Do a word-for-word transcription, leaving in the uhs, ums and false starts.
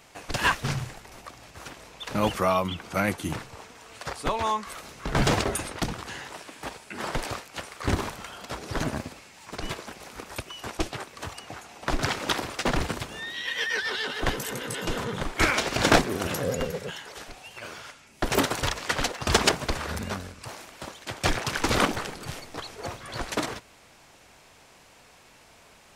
No problem. Thank you. So long.